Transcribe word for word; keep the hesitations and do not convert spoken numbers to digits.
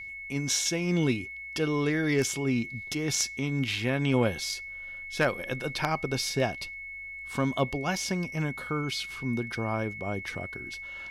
insanely, deliriously disingenuous. So, at the top of the set, from a blessing and a curse from the drive-by truckers.